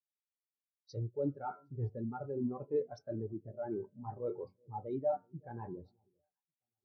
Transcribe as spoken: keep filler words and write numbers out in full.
Se encuentra desde el Mar del Norte hasta el Mediterráneo, Marruecos, Madeira y Canarias.